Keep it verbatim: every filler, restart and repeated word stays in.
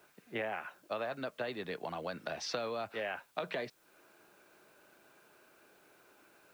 Yeah. Oh, they hadn't updated it when I went there. So, uh, yeah. Okay.